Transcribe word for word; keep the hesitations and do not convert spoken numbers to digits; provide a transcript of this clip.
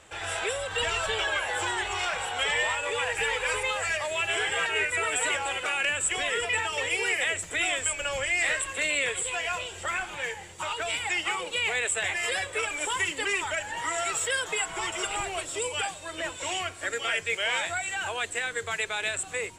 You do too much. Too much, man. By the way, hey, that's what I want everybody to know something about S P. S P is S P is. I'm traveling to go see you. Wait a second. You should be a question mark because you don't remember. Everybody be quiet. I want to tell everybody about S P.